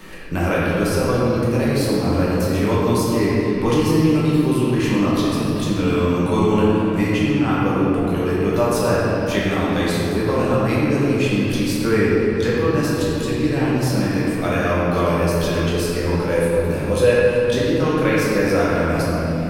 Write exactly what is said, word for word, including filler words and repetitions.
Nahradí dosavadní, které jsou na hranici životnosti. Pořízení nových vozů by šlo na třicet tři milionů korun, většinu nákladů pokryly dotace. Všechna auta jsou vybavena nejmodernějšími přístroji, řekl dnes při přebírání sanitek v areálu Galerie Středočeského kraje v Kutné Hoře ředitel krajské záchranné